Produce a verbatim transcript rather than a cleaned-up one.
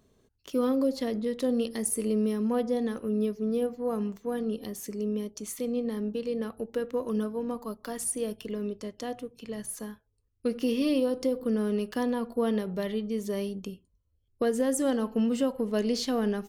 Kiwango cha joto ni asilimia moja na unyevunyevu wa mvua ni asilimia tisini na mbili na upepo unavuma kwa kasi ya kilomita tatu kila saa. Wiki hii yote kunaonekana kuwa na baridi zaidi. Wazazi wanakumbushwa kuvalisha wanafunzi